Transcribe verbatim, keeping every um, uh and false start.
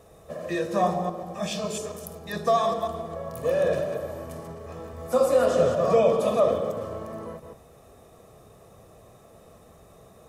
يا طعم اشرف يا طعم ايه صوصي اشرف اتفضل